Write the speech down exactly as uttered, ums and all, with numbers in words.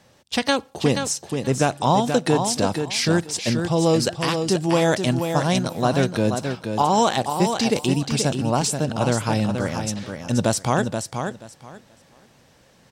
Check out Quince. Check out Quince. They've got all They've got the good all stuff, good shirts, shirts and polos, and polos activewear, activewear, and fine, and leather, fine goods, leather goods, all at all fifty to eighty percent less than other high-end brands. brands. And the best part? And the best part?